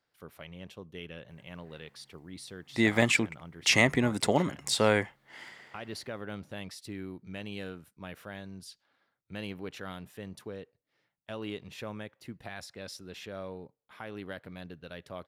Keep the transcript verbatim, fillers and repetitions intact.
for financial data and analytics to research the eventual champion of the tournament. So I discovered him thanks to many of my friends, many of which are on FinTwit. Elliot and Shomek, two past guests of the show, highly recommended that I talk